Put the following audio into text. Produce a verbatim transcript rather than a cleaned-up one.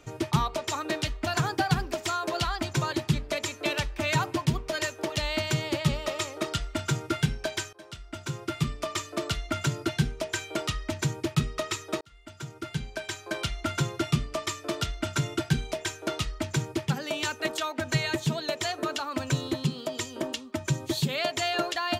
चौक दे छोले ते बदामनी शेर दे उड़ाए